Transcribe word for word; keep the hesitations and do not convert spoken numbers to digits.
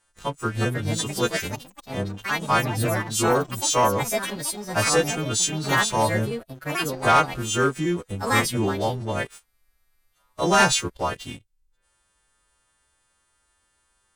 comfort him in his affliction, and finding him absorbed in sorrow, I said to him as soon as I saw him, God preserve you and grant you a long life. Alas, replied he,